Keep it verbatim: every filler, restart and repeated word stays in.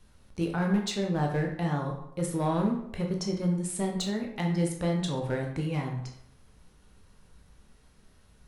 The armature lever L is long, pivoted in the center, and is bent over at the end.